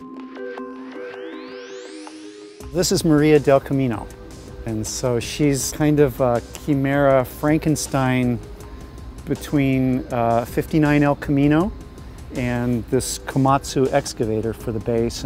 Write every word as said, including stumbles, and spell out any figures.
This is Maria del Camino, and so she's kind of a chimera Frankenstein between uh, fifty-nine El Camino and this Komatsu excavator for the base.